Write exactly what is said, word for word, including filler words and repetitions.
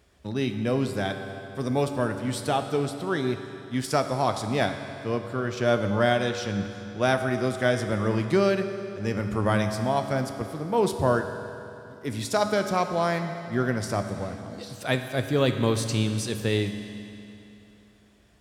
The league knows that, for the most part, if you stop those three, you stop the Hawks. And yeah, Philip Kurashev and Radish and Lafferty, those guys have been really good, and they've been providing some offense. But for the most part, if you stop that top line, you're going to stop the Blackhawks. I, I feel like most teams, if they